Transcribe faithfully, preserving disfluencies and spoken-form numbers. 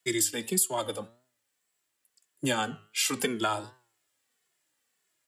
സീരീസിലേക്ക് സ്വാഗതം. ഞാൻ ശ്രുതിൻ ലാൽ.